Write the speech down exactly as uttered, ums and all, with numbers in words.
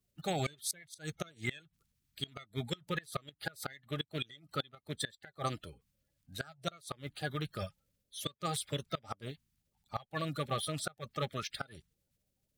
ଏକ ୱେବସାଇଟ୍ ସହିତ ୟେଲ୍ପ କିମ୍ବା ଗୁଗଲ ପରି ସମୀକ୍ଷା ସାଇଟ୍ଗୁଡ଼ିକୁ ଲିଙ୍କ କରିବାକୁ ଚେଷ୍ଟା କରନ୍ତୁ, ଯାହାଦ୍ୱାରା ସମୀକ୍ଷାଗୁଡ଼ିକ ସ୍ୱତଃସ୍ଫୂର୍ତ୍ତ ଭାବେ ଆପଣଙ୍କ ପ୍ରଶଂସାପତ୍ର ପୃଷ୍ଠାରେ